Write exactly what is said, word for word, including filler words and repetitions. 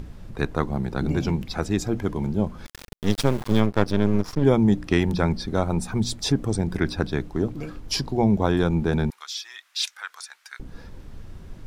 됐다고 합니다. 근데 네. 좀 자세히 살펴보면요. 이천구 년까지는 훈련 및 게임 장치가 한 삼십칠 퍼센트를 차지했고요. 네. 축구공 관련되는 것이 십팔 퍼센트,